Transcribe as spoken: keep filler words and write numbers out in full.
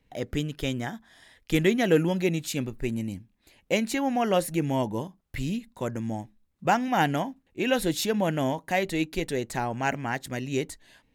e piny Kenya, kendo inyalo luonge ni chiemb pinyni. En chiemo molos gi mogo, pi kod mo. Bang' mano, iloso chiemono kaeto iketo e tawo mar mach maliet